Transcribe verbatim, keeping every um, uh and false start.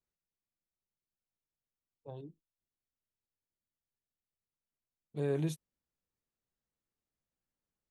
Ahí. Eh, listo.